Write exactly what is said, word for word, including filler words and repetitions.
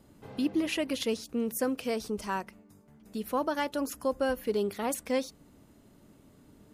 Biblische Geschichten zum Kirchentag. Die Vorbereitungsgruppe für den Kreiskirch